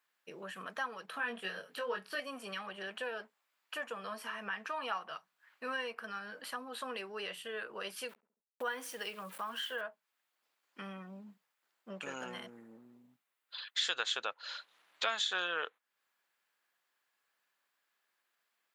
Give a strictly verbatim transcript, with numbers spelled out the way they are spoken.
给我什么，但我突然觉得，就我最近几年我觉得这这种东西还蛮重要的，因为可能相互送礼物也是维系关系的一种方式。嗯，你觉得呢？嗯，是的是的，但是